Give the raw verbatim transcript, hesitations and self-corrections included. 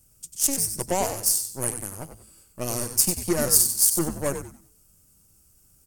she's the boss right now. Uh, T P S School Board